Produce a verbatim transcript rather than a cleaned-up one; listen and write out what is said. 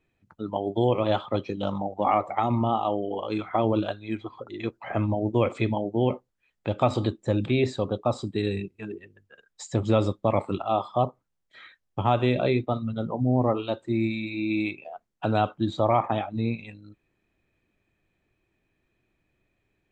الموضوع ويخرج إلى موضوعات عامة، أو يحاول أن يدخ- يقحم موضوع في موضوع بقصد التلبيس وبقصد استفزاز الطرف الآخر. فهذه أيضا من الأمور التي أنا بصراحة يعني